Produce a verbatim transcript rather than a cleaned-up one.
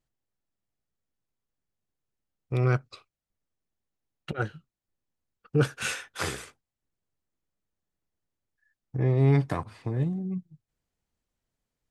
Não é? É. Então, aí